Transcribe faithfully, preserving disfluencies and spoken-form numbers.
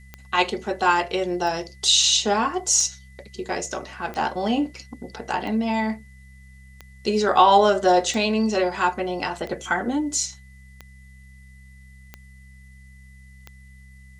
I can put that in the chat. If you guys don't have that link, let me put that in there. These are all of the trainings that are happening at the department.